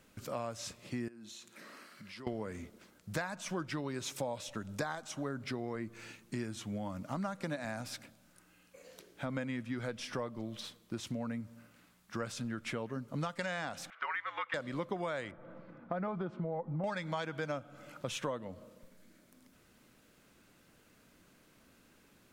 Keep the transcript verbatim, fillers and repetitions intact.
with us his joy. That's where joy is fostered. That's where joy is won. I'm not going to ask how many of you had struggles this morning dressing your children. I'm not going to ask. Don't even look at me. Look away. I know this mor- morning might have been a, a struggle.